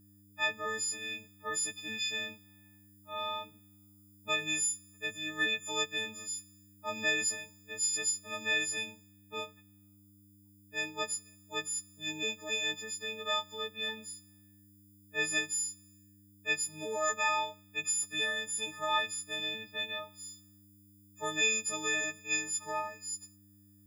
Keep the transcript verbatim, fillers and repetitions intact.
adversity, persecution. Um, but he's, if you read Philippians, it's amazing. It's just an amazing book. And what's, what's uniquely interesting about Philippians is it's, it's more about experiencing Christ than anything else. For me, to live is Christ.